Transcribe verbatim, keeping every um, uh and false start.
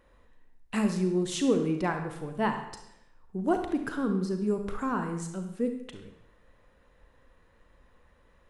As you will surely die before that, what becomes of your prize of victory?